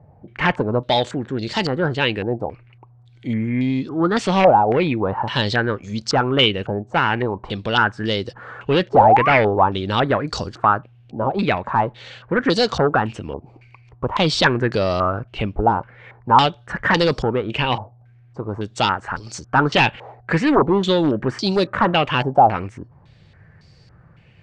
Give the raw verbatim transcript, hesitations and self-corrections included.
它整个都包覆住，你看起来就很像一个那种鱼。我那时候啦，我以为它很像那种鱼浆类的，可能炸那种甜不辣之类的，我就夹一个到我碗里，然后咬一口就发，然后一咬开，我就觉得这个口感怎么不太像这个甜不辣，然后看那个剖面一看哦，这个是炸肠子。当下，可是我不是说我不是因为看到它是炸肠子。